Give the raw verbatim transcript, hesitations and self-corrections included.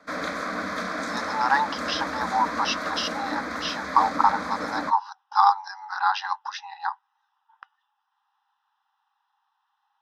Jednoręki przebiegło pośpiesznie, jakby się bał karygodnego w danym razie opóźnienia.